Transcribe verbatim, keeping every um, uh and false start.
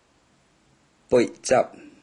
背汁